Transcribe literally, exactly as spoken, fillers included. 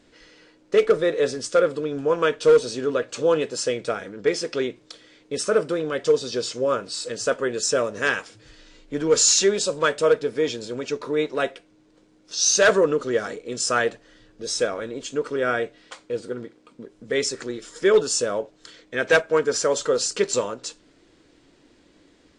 Think of it as instead of doing one mitosis, you do like twenty at the same time. And basically, instead of doing mitosis just once and separating the cell in half, you do a series of mitotic divisions in which you create like several nuclei inside the cell. And each nuclei is going to be basically fill the cell. And at that point, the cell is called a schizont.